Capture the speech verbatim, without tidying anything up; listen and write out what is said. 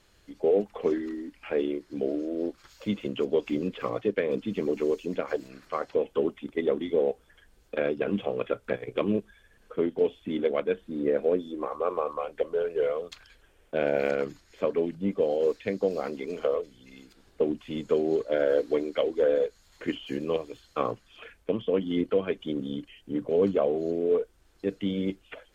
如果佢係冇之前做過檢查，即係病人之前冇做過檢查，係唔發覺到自己有呢個誒隱藏嘅疾病，咁佢個視力或者視野可以慢慢慢慢咁樣樣誒、呃、受到呢個青光眼影響，而導致到誒、呃、永久嘅缺損咯啊！咁所以都係建議，如果有一啲